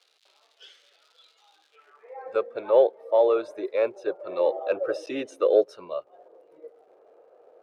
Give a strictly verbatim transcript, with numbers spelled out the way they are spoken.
The penult follows the antepenult and precedes the ultima.